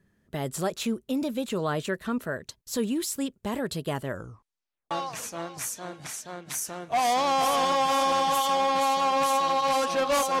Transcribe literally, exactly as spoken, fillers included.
Beds let you individualize your comfort, so you sleep better together. Oh, je veux mon